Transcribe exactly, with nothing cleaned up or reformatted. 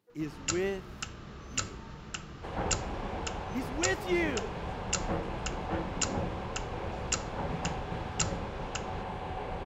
is with you. He's with you.